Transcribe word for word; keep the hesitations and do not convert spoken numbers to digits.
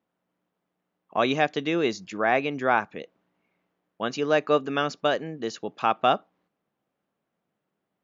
All you have to do is drag and drop it. Once you let go of the mouse button, this will pop up.